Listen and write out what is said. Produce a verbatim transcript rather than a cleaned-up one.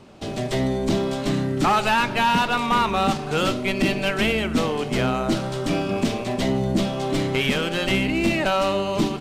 'Cause I got a mama cooking in the railroad yard. Yodelity-o.